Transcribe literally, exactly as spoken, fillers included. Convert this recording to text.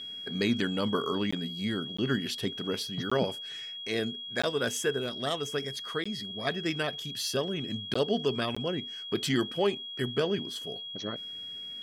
made their number early in the year, literally just take the rest of the year off. And now that I said it out loud, it's like, it's crazy. Why did they not keep selling and double the amount of money? But to your point, their belly was full. That's right.